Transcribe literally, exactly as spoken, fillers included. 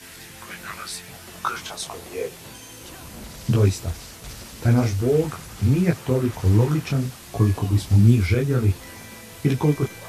koji nalazimo u kršćanskom vjeru. Doista, taj naš Bog nije toliko logičan koliko bismo mi željeli ili koliko